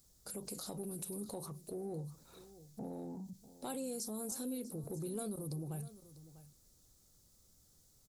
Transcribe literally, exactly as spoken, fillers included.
그렇게 가보면 좋을 것 같고, 어, 파리에서 한 삼 일 보고 밀라노로 넘어갈